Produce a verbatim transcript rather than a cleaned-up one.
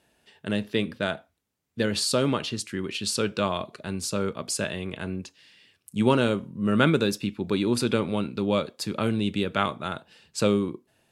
And I think that there is so much history which is so dark and so upsetting, and you want to remember those people, but you also don't want the work to only be about that. So